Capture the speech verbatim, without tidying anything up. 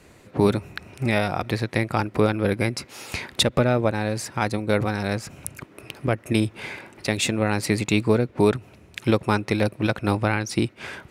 कानपुर, आप देख सकते हैं कानपुर, अनवरगंज, छपरा बनारस, आजमगढ़ बनारस, भटनी जंक्शन वाराणसी सिटी, गोरखपुर, लोकमान्य तिलक लखनऊ वाराणसी,